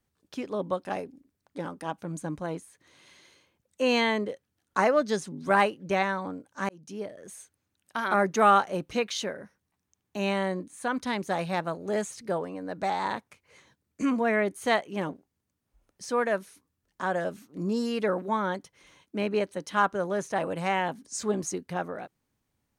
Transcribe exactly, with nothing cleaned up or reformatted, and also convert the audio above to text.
cute little book I, you know, got from someplace. And I will just write down ideas uh-huh. or draw a picture. And sometimes I have a list going in the back where it's set, you know, sort of out of need or want. Maybe at the top of the list I would have swimsuit cover-up.